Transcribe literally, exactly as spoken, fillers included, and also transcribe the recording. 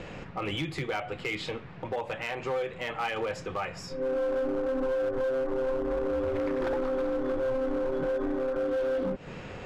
on the YouTube application on both the Android and iOS device.